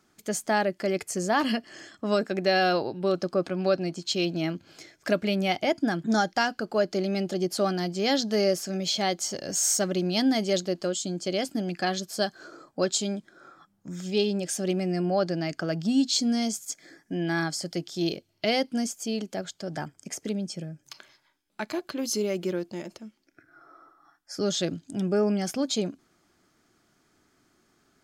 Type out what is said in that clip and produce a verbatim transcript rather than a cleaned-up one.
Это старые коллекции Zara, вот, когда было такое прям модное течение вкрапления этно. Ну а так, какой-то элемент традиционной одежды совмещать с современной одеждой, это очень интересно, мне кажется, очень в веяниях современной моды на экологичность, на все-таки этно-стиль, так что да, экспериментирую. А как люди реагируют на это? Слушай, был у меня случай...